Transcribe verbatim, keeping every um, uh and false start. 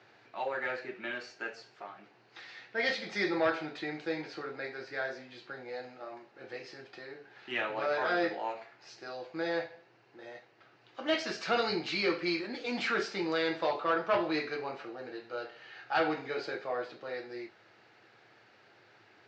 all our guys get minutes, that's fine. I guess you can see in the March from the Tomb thing to sort of make those guys that you just bring in um, evasive too. Yeah, like but part I, of the block. Still, meh, meh. Up next is Tunneling G O P, an interesting landfall card, and probably a good one for Limited, but I wouldn't go so far as to play in the